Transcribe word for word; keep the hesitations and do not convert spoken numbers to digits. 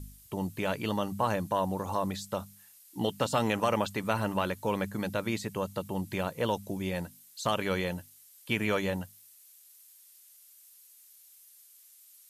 tuntia ilman pahempaa murhaamista, mutta sangen varmasti vähän vaille kolmekymmentäviisituhatta tuntia elokuvien, sarjojen, kirjojen,